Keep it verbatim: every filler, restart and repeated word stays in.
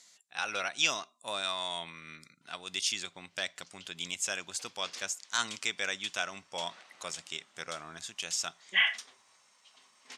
Allora, io ho, ho, avevo deciso con Peck appunto di iniziare questo podcast anche per aiutare un po', cosa che per ora non è successa,